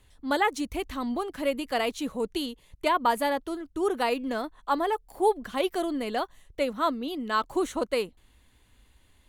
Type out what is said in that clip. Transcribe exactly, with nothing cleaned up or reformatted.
मला जिथे थांबून खरेदी करायची होती त्या बाजारातून टूर गाईडनं आम्हाला खूप घाई करून नेलं तेव्हा मी नाखूष होते.